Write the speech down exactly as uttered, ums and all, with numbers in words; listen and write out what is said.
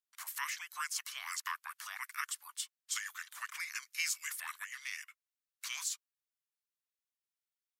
Professional-grade supplies backed by product experts, so you can quickly and easily find what you need. Plus,